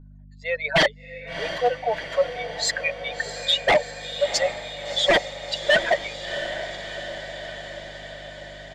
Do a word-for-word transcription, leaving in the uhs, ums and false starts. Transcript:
जेरैहाय बैफोर कपिफोरनि स्क्रिप्टनि गोजौसिनाव मोनसे सम दिन्थिग्रा थायो।